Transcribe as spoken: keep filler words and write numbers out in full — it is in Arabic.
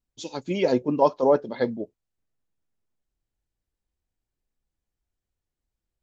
صحى فيه هيكون ده اكتر وقت بحبه.